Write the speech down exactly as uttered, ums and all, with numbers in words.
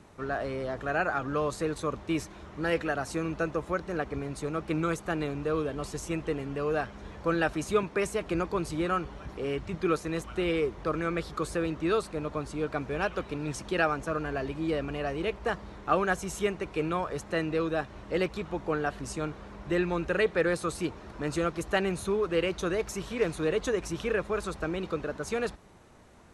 Eh, aclarar, habló Celso Ortiz, una declaración un tanto fuerte en la que mencionó que no están en deuda, no se sienten en deuda con la afición, pese a que no consiguieron eh, títulos en este torneo México C veintidós, que no consiguió el campeonato, que ni siquiera avanzaron a la liguilla de manera directa. Aún así siente que no está en deuda el equipo con la afición del Monterrey, pero eso sí, mencionó que están en su derecho de exigir, en su derecho de exigir refuerzos también y contrataciones.